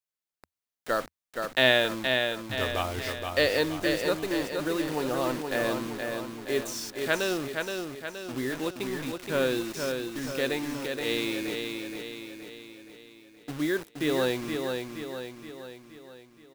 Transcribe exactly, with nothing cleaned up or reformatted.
garbage, garbage, and and garbage, and, and there's and, nothing and, really going on, going and, on, and it's, it's kind of kind of kind of weird looking because, because you're getting getting a, a, a weird feeling feeling feeling.